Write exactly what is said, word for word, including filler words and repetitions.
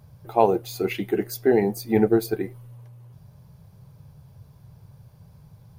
college so she could experience university.